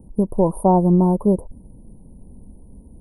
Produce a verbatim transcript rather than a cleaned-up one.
Your poor father, Margaret.